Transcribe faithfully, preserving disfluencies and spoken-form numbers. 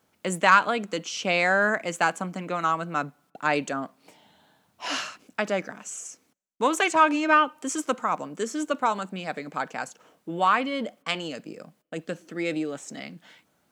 Is that like the chair? Is that something going on with my, I don't, I digress. What was I talking about? This is the problem. This is the problem with me having a podcast. Why did any of you, like the three of you listening,